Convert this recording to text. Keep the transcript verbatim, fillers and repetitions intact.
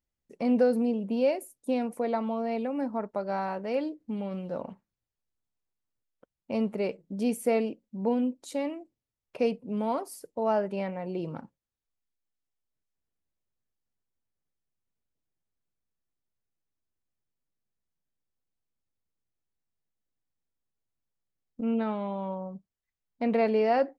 En dos mil diez, ¿quién fue la modelo mejor pagada del mundo? Entre Gisele Bündchen, Kate Moss o Adriana Lima. No, en realidad